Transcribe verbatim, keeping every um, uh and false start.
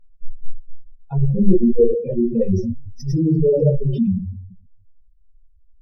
Alcune di quelle intese si sono svolte a Pechino.